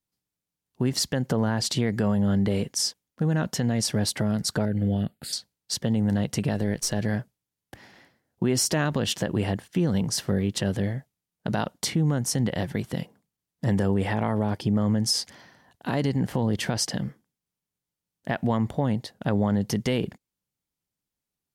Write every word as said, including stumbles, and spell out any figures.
We've spent the last year going on dates. We went out to nice restaurants, garden walks, spending the night together, et cetera. We established that we had feelings for each other about two months into everything. And though we had our rocky moments, I didn't fully trust him. At one point, I wanted to date.